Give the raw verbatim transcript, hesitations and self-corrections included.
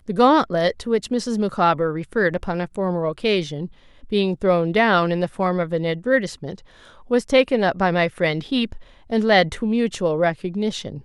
The gauntlet, to which Missus Micawber referred upon a former occasion, being thrown down in the form of an advertisement, was taken up by my friend Heep and led to mutual recognition.